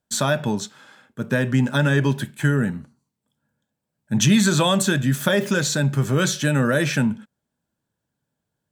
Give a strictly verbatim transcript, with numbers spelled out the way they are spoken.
disciples, but they had been unable to cure him. And Jesus answered, "You faithless and perverse generation,